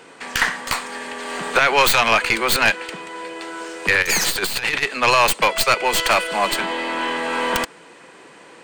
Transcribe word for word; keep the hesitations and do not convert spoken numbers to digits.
That was unlucky, wasn't it? Yeah, it's just to hit it in the last box. That was tough, Martin.